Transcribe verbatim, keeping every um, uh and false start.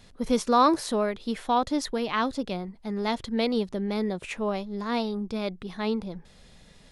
With his long sword he fought his way out again and left many of the men of Troy lying dead behind him.